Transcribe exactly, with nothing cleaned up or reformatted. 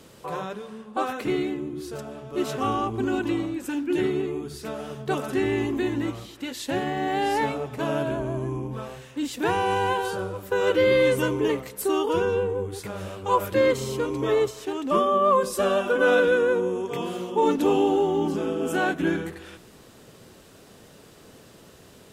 Ach Kind, ich habe nur diesen Blick, doch den will ich dir schenken. Ich werfe diesen Blick zurück auf dich und mich und unser Glück und unser Glück.